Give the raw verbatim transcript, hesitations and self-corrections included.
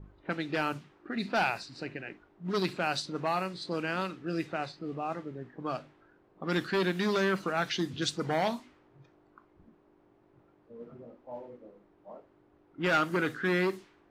coming down pretty fast. It's like a really fast to the bottom, slow down, really fast to the bottom, and then come up. I'm going to create a new layer for actually just the ball. So we're going to follow the what? Yeah, I'm going to create